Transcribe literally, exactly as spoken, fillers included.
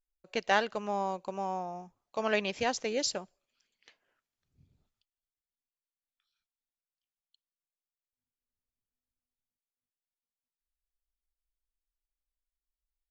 ¿Qué tal? ¿Cómo, cómo, cómo lo iniciaste y eso?